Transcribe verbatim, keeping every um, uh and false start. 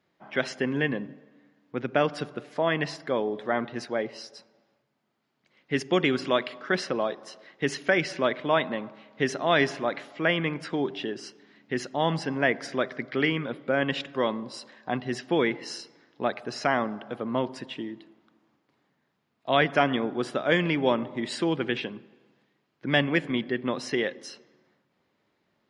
dressed in linen, with a belt of the finest gold round his waist. His body was like chrysolite, his face like lightning, his eyes like flaming torches, his arms and legs like the gleam of burnished bronze, and his voice like the sound of a multitude. I, Daniel, was the only one who saw the vision. The men with me did not see it.